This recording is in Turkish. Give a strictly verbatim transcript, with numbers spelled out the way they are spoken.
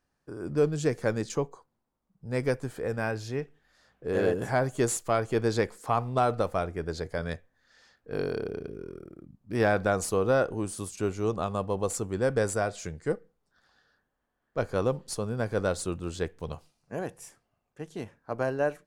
dönecek. Hani çok negatif enerji evet. herkes fark edecek. Fanlar da fark edecek. Hani bir yerden sonra huysuz çocuğun ana babası bile bezer çünkü. Bakalım Sony ne kadar sürdürecek bunu. Evet. Peki haberler